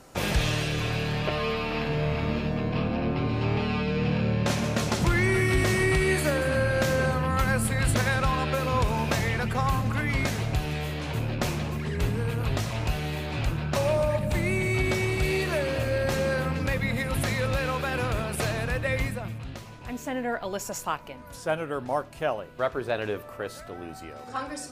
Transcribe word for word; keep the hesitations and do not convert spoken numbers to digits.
I'm Senator Elissa Slotkin. Senator Mark Kelly. Representative Chris Deluzio. Congress